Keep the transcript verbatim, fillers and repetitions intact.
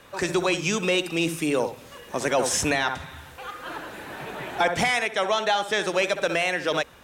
because the way you make me feel. I was like, oh, snap. I panicked, I run downstairs to wake up the manager. I'm like,